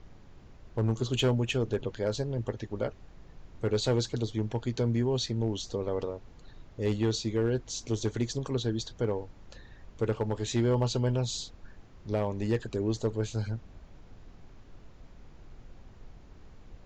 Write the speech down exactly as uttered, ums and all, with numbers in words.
o nunca he escuchado mucho de lo que hacen en particular, pero esa vez que los vi un poquito en vivo sí me gustó, la verdad. Ellos, Cigarettes, los de Freaks nunca los he visto, pero pero como que sí veo más o menos la ondilla que te gusta, pues. Ajá.